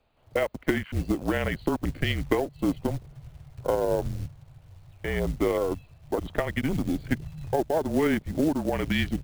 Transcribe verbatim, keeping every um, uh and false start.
applications that ran a serpentine belt system. Um, and uh, I'll just kind of get into this. Oh, by the way, if you order one of these,